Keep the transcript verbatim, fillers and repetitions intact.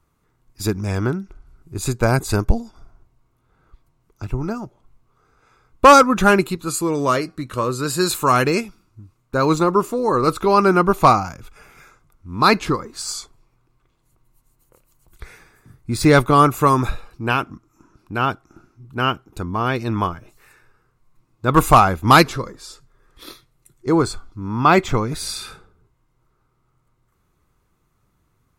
Is it mammon? Is it that simple? I don't know. But we're trying to keep this a little light because this is Friday. That was number four. Let's go on to number five. My choice. You see, I've gone from not, not, not to my and my. Number five, my choice. It was my choice